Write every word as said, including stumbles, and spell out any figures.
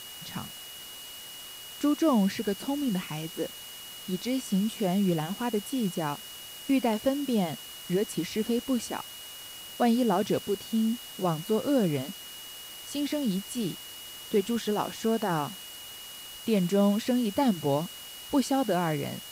场。朱仲是个聪明的孩子，已知行权与兰花的计较，欲待分辨，惹起是非不小。万一老者不听，枉做恶人，心生一计，对朱石老说道：“店中生意淡薄，不消得二人，